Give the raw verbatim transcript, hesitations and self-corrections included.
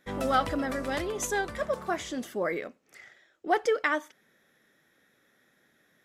Welcome everybody. So a couple questions for you. What do athletes